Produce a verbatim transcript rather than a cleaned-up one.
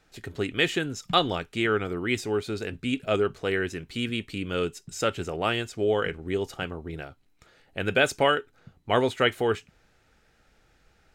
To complete missions, unlock gear and other resources, and beat other players in PvP modes such as Alliance War and Real-Time Arena. And the best part, Marvel Strike Force